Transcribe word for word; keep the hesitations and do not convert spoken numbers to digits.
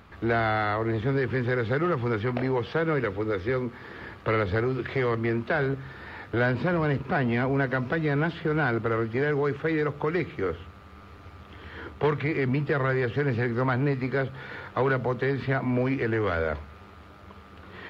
La Organización de Defensa de la Salud, la Fundación Vivo Sano y la Fundación para la Salud Geoambiental lanzaron en España una campaña nacional para retirar el wifi de los colegios, porque emite radiaciones electromagnéticas a una potencia muy elevada.